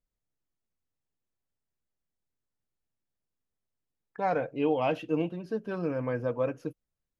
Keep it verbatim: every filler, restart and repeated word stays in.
Cara, eu acho, eu não tenho certeza, né? Mas agora que você